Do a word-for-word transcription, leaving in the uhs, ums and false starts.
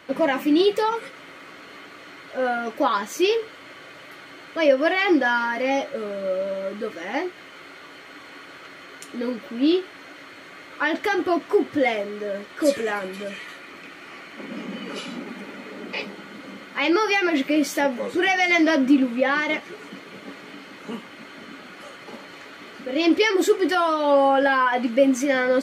ancora finito, uh, quasi, ma io vorrei andare, uh, dov'è? Non qui, al campo Coupland, Coupland. E muoviamoci che sta pure venendo a diluviare. Riempiamo subito la, di benzina la nostra